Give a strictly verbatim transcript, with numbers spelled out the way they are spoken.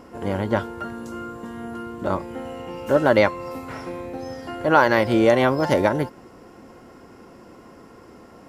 Đẹp đấy chưa? Đó, rất là đẹp. Cái loại này thì anh em có thể gắn được